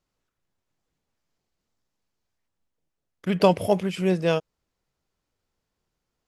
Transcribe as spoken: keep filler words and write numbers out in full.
Plus t'en prends, plus tu laisses derrière.